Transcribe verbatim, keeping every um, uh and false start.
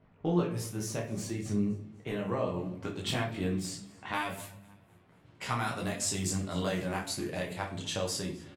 Well, look, this is the second season in a row that the champions have come out the next season and laid an absolute egg. Happened to Chelsea